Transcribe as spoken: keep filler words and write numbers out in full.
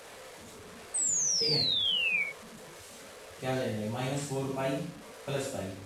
ठीक है, क्या जाएगा minus four pi plus pi